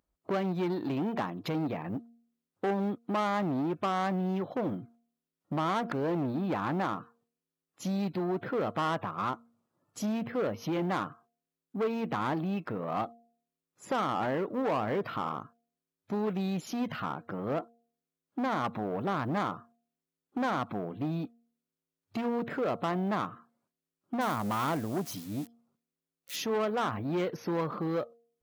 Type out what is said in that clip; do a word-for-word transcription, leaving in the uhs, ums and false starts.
观音灵感真言：嗡嘛尼巴尼吽，玛格尼亚那，基督特巴达，基特谢那，威达利格，萨尔沃尔塔，布利西塔格，那卜拉那，那卜利，丢特班那，那麻卢吉，说腊耶梭呵，